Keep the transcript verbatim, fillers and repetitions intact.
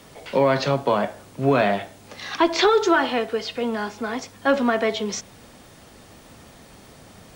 All right, I'll buy it. Where? I told you I heard whispering last night over my bedroom.